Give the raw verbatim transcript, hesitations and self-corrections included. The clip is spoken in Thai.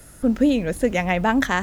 คุณผู้หญิงรู้สึกยังไงบ้างคะ